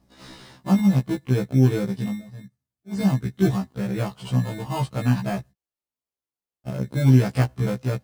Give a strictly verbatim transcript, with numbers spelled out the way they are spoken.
Vanhoja tuttuja kuulijoitakin on muuten useampi tuhat per jakso. Se on ollut hauska nähdä kuulijakäppyrät ja